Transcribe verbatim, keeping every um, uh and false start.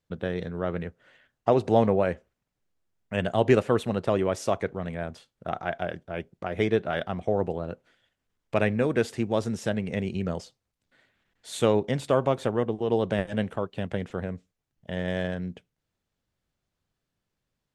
a day in revenue. I was blown away. And I'll be the first one to tell you I suck at running ads. I I I, I hate it. I, I'm horrible at it. But I noticed he wasn't sending any emails. So in Starbucks, I wrote a little abandoned cart campaign for him. And